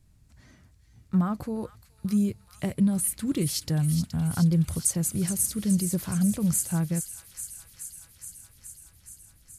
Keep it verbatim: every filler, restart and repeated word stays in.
Marco, wie erinnerst du dich denn äh, an den Prozess? Wie hast du denn diese Verhandlungstage?